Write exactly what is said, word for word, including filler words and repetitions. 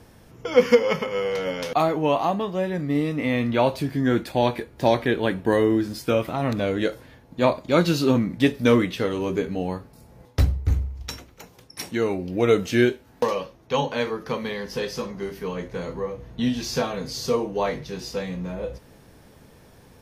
Alright, well, I'm gonna let him in, and y'all two can go talk talk it like bros and stuff. I don't know. Y'all y'all y'all just um get to know each other a little bit more. Yo, what up, Jit? Bruh, don't ever come in here and say something goofy like that, bruh. You just sounded so white just saying that.